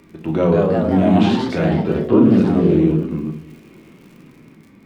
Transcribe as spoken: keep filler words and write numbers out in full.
Тогава, Тогава нямаше Sky литература, не знам дали